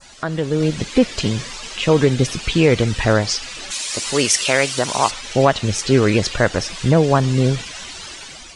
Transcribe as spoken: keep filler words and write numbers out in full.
Under Louis the fifteenth, children disappeared in Paris. The police carried them off. For what mysterious purpose, no one knew.